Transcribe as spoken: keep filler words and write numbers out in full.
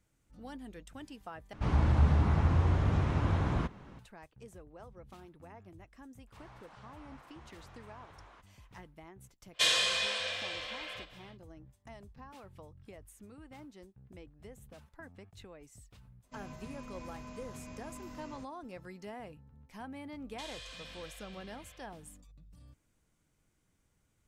one hundred twenty-five thousand dollars. Track is a well-refined wagon that comes equipped with high-end features throughout. Advanced technology, fantastic handling, and powerful yet smooth engine make this the perfect choice. A vehicle like this doesn't come along every day. Come in and get it before someone else does.